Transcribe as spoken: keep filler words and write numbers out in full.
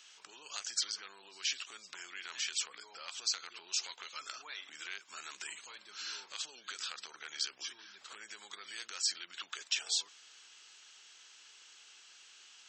ბოლო ათი წლის განმავლობაში თქვენ ბევრი რამ შეცვალეთ და ახლა საქართველოს სხვა ქვეყანაა, ვიდრე მანამდე იყო. ახლა უკეთ ხართ ორგანიზებული. თქვენი დემოკრატია გაცილებით უკეთ ჩანს.